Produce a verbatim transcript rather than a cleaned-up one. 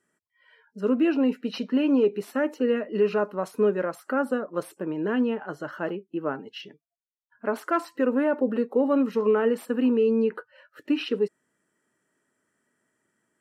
Зарубежные впечатления писателя лежат в основе рассказа «Воспоминания о Захаре Ивановиче». Рассказ впервые опубликован в журнале «Современник» в тысяча восемьсот